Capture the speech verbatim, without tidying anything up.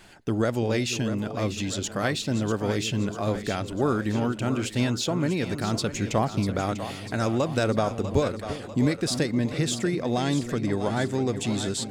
the revelation, the revelation of Jesus Christ and the revelation of God's Word in order to understand so many of the concepts you're talking about. And I love that about the book. You make the statement, history aligned for the arrival of Jesus